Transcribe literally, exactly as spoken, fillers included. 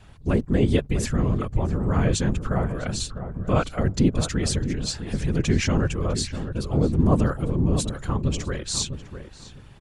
Light may yet be thrown upon her rise and progress, but our deepest researches have hitherto shown her to us as only the mother of a most accomplished race.